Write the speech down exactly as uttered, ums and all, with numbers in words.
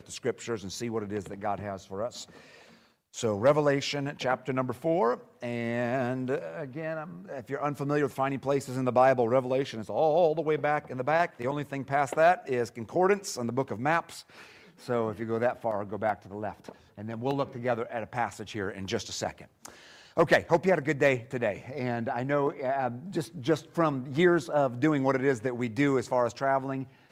the Scriptures and see what it is that God has for us. So Revelation chapter number four, and again, I'm, if you're unfamiliar with finding places in the Bible, Revelation is all the way back in the back. The only thing past that is concordance on the book of maps. So if you go that far, go back to the left. And then we'll look together at a passage here in just a second. Okay, hope you had a good day today. And I know uh, just, just from years of doing what it is that we do as far as traveling,